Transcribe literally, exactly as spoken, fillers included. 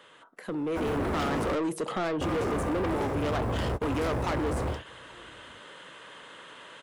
committing crimes, or at least the crimes you did was minimal, but you're like, well, you're a part of this